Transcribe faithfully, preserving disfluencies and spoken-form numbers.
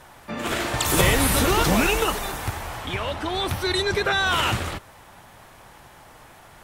止めるんだ。横をすり抜けた。